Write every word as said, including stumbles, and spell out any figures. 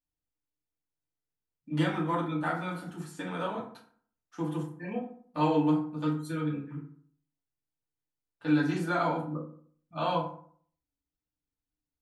جامد برضه. انت عارف ان انا دخلته في السينما دوت شفته في السينما. اه والله دخلته في السينما كان كان لذيذ. لا هو اه